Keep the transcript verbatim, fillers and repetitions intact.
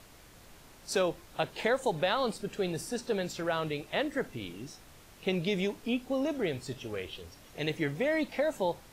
So a careful balance between the system and surrounding entropies can give you equilibrium situations. And if you're very careful,